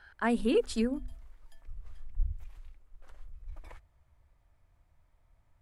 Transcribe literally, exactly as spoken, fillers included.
I hate you.